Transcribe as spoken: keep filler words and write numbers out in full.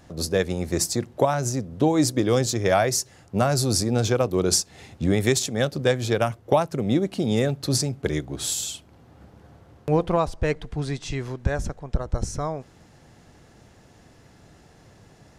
devem investir quase dois bilhões de reais nas usinas geradoras e o investimento deve gerar quatro mil e quinhentos empregos. Um outro aspecto positivo dessa contratação